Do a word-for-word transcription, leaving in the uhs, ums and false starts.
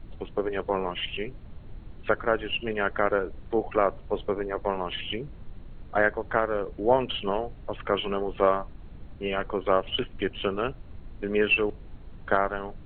pozbawienia wolności. Za kradzież mienia karę dwóch lat pozbawienia wolności, a jako karę łączną oskarżonemu za niejako za wszystkie czyny wymierzył karę